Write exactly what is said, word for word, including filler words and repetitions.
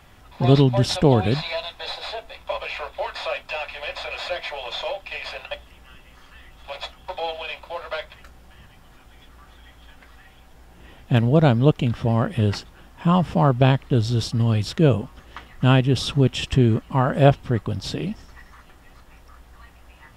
a little distorted. Published report cite documents in a sexual assault case in nineteen ninety-six when Super Bowl winning quarterback. And what I'm looking for is how far back does this noise go? Now I just switched to R F frequency.